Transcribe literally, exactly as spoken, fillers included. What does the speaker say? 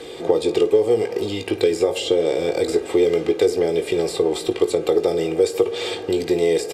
w układzie drogowym i tutaj zawsze egzekwujemy, by te zmiany finansowo w stu procentach dany inwestor nigdy nie jest